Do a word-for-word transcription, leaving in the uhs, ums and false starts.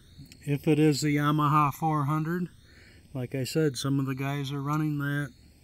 if it is the Yamaha four hundred, like I said, some of the guys are running that